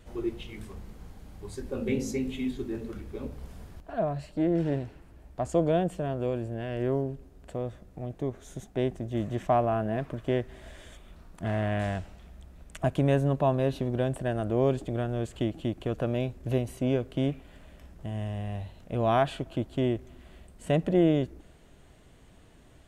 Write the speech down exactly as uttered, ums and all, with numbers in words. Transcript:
coletiva. Você também sente isso dentro de campo? Eu acho que passou grandes treinadores, né? Eu sou muito suspeito de, de falar, né? Porque é, aqui mesmo no Palmeiras tive grandes treinadores, tive treinadores que, que, que eu também venci aqui. É, eu acho que, que sempre